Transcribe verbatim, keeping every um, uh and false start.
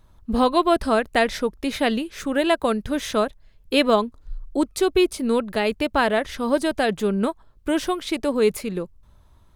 ভগবথর তার শক্তিশালী, সুরেলা কণ্ঠস্বর এবং উচ্চ পিচ নোট গাইতে পারার সহজতার জন্য প্রশংসিত হয়েছিল।